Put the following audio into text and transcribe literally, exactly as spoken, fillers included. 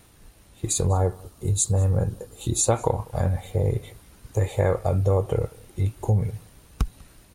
His wife is named Hisako and he, they have a daughter, Ikumi.